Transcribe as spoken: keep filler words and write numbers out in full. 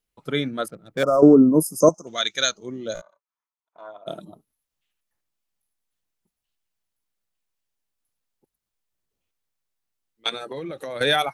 سطرين مثلا، هتقرا اول نص سطر وبعد كده هتقول آه، ما انا بقول لك اه، هي على